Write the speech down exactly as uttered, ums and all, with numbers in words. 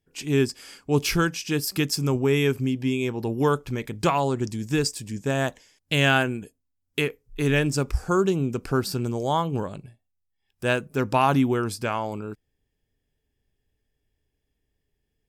is, well, church just gets in the way of me being able to work, to make a dollar, to do this, to do that. And it it ends up hurting the person in the long run, that their body wears down. Or